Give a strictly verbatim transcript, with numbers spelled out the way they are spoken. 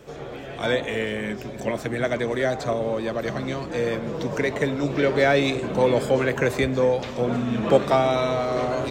Vale, eh, tú conoces bien la categoría, has estado ya varios años. Eh, ¿Tú crees que el núcleo que hay con los jóvenes creciendo con poca